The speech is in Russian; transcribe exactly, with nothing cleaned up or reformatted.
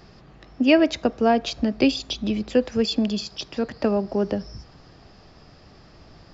девочка плачет на тысяча девятьсот восемьдесят четвертого года